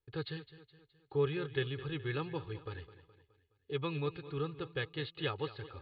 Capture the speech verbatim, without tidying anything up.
ଏଟା ଯେ courier delivery ବିଳମ୍ବ ହୋଇପାରେ ଏବଂ ମୋତେ ତୁରନ୍ତ ପ୍ୟାକେଜଟି ଆବଶ୍ୟକ।